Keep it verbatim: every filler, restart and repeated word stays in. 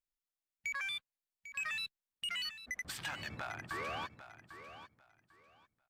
Standing by.